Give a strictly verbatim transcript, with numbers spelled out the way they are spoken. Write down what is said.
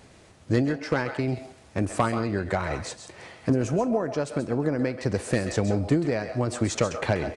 then your tracking, and finally your guides. And there's one more adjustment that we're going to make to the fence, and we'll do that once we start cutting.